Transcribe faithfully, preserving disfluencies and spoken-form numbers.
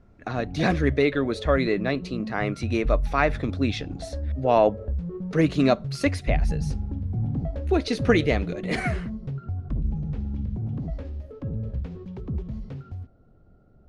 Uh, DeAndre Baker was targeted nineteen times. He gave up five completions while breaking up six passes, which is pretty damn good.